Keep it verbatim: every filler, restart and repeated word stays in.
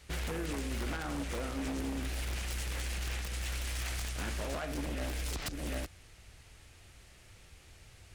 to the mountains. That's all I can get.